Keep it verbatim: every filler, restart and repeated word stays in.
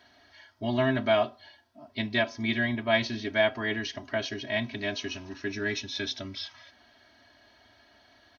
We'll learn about in-depth metering devices, evaporators, compressors, and condensers in refrigeration systems.